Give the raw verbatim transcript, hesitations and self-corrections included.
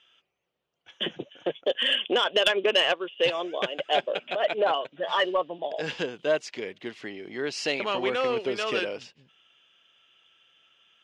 Not that I'm going to ever say online ever, but no, I love them all. That's good. Good for you. You're a saint Come on, for working know, with those kiddos. That